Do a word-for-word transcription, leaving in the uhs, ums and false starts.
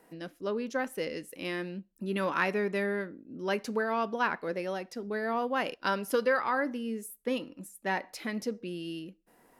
in the flowy dresses, and, you know, either they're like to wear all black or they like to wear all white. Um, so there are these things that tend to be